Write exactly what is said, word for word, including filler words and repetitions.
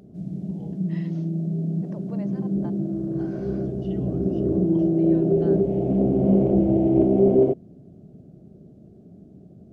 어. 덕분에 살았다. 히어로지, 히어로. 히어로다.